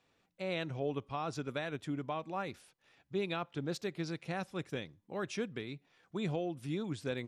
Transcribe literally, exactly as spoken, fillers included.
and hold a positive attitude about life. Being optimistic is a Catholic thing, or it should be. We hold views that